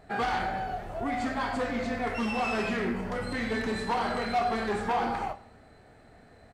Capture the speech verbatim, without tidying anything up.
Back, reaching out to each and every one of you. We're feeling this vibe, we're loving this vibe.